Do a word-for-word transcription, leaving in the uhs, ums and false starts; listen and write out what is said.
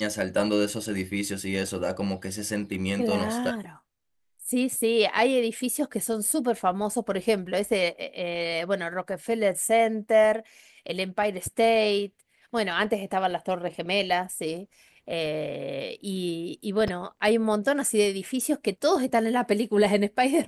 saltando de esos edificios y eso da como que ese sentimiento nostálgico. Claro. Sí, sí, hay edificios que son súper famosos, por ejemplo, ese, eh, eh, bueno, Rockefeller Center, el Empire State, bueno, antes estaban las Torres Gemelas, sí, eh, y, y bueno, hay un montón así de edificios que todos están en las películas en Spider-Man.